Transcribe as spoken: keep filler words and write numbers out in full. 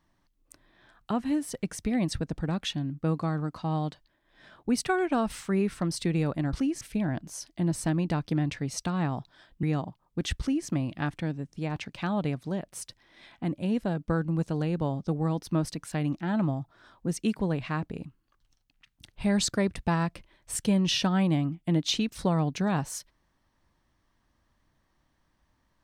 Of his experience with the production, Bogard recalled, "We started off free from studio interference in a semi-documentary style, real, which pleased me after the theatricality of Liszt, and Ava, burdened with the label, the world's most exciting animal, was equally happy. Hair scraped back, skin shining, in a cheap floral dress,